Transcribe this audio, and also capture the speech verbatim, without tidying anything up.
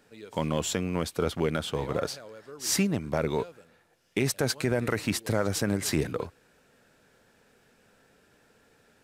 conocen nuestras buenas obras. Sin embargo, estas quedan registradas en el cielo.